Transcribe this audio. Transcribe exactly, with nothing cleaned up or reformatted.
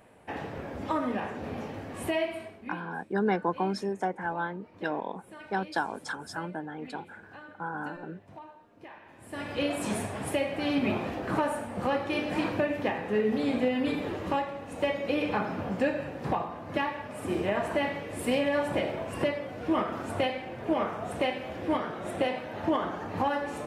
呃，有美国公司在台湾有要找厂商的那一种，呃。